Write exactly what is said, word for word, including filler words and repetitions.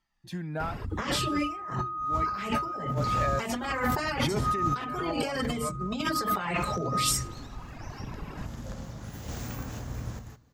to not actually yeah I could. As a matter of fact, I'm putting together this Musified course.